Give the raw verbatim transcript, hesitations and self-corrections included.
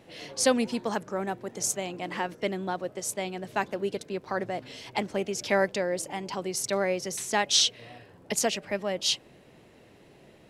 So many people have grown up with this thing and have been in love with this thing, and the fact that we get to be a part of it and play these characters and tell these stories is such, it's such a privilege.